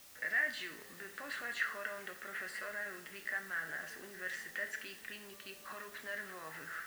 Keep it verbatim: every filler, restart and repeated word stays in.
Radził, by posłać chorą do profesora Ludwika Manna z Uniwersyteckiej Kliniki Chorób Nerwowych.